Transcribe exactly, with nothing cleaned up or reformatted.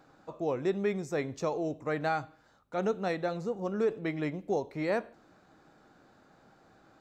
của Liên minh dành cho Ukraine. Các nước này đang giúp huấn luyện binh lính của Kiev